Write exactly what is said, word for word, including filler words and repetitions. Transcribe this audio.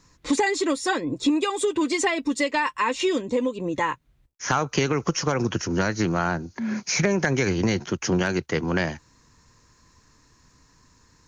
부산시로선 김경수 도지사의 부재가 아쉬운 대목입니다. 사업 계획을 구축하는 것도 중요하지만 실행 단계가 굉장히 중요하기 때문에